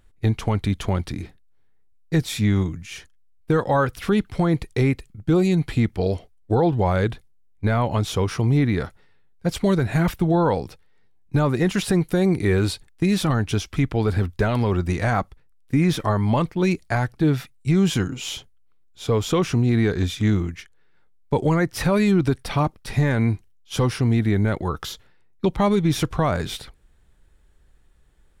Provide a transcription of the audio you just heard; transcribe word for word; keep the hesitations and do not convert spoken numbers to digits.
in twenty twenty. It's huge. There are three point eight billion people worldwide now on social media. That's more than half the world. Now, the interesting thing is, these aren't just people that have downloaded the app. These are monthly active users. So social media is huge. But when I tell you the top ten social media networks, you'll probably be surprised.